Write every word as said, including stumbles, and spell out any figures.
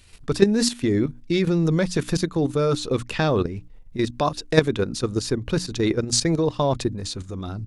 But in this view, even the metaphysical verse of Cowley is but evidence of the simplicity and single-heartedness of the man.